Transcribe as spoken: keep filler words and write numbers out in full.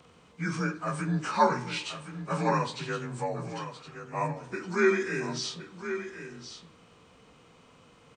You've I've encouraged everyone else to get involved. Um, it really is. It really is.